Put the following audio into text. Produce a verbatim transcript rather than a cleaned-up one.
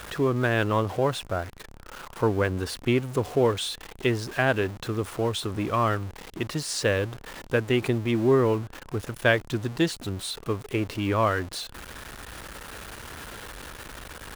to a man on horseback, for when the speed of the horse is added to the force of the arm, it is said that they can be whirled with effect to the distance of eighty yards.